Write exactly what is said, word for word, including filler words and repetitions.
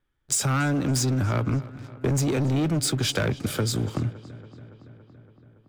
Zahlen im Sinn haben, wenn sie ihr Leben zu gestalten versuchen.